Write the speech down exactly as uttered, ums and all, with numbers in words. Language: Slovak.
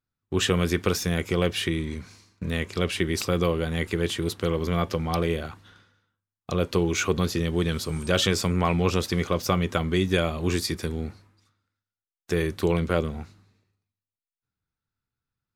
ušiel medzi prsty nejaký lepší, nejaký lepší výsledok a nejaký väčší úspech, lebo sme na to mali. A, ale to už hodnotiť nebudem. Som vďačný, že som mal možnosť s tými chlapcami tam byť a užiť si tú, tú olympiádu.